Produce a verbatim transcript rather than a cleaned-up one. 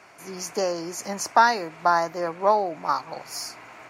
these days inspired by their role models.